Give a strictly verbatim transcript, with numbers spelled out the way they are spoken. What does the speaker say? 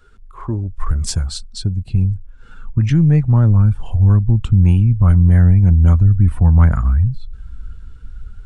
"Cruel princess," said the king, "would you make my life horrible to me by marrying another before my eyes?"